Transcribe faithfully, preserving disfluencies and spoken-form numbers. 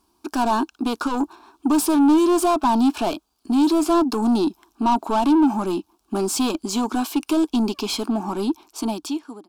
सरकारा बेखौ बोसोर नैरोजा बानिफ्राय नैरोजा द'नि मावख'आरि महरै मोनसे जिअ'ग्राफिकेल इन्डिकेशन महरै सिनायथि होबोदों।